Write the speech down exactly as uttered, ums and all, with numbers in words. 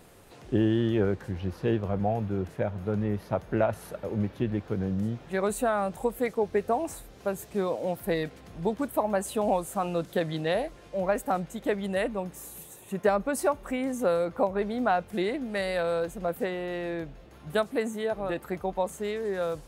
et euh, que j'essaye vraiment de faire donner sa place au métier de l'économie. J'ai reçu un trophée compétences parce qu'on fait beaucoup de formations au sein de notre cabinet. On reste un petit cabinet, donc j'étais un peu surprise quand Rémi m'a appelée, mais euh, ça m'a fait bien plaisir d'être récompensée